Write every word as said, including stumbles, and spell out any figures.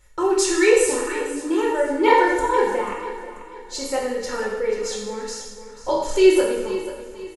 Oh, Teresa, I never, never thought of that, she said in a tone of greatest remorse. Oh, please let me, please let me.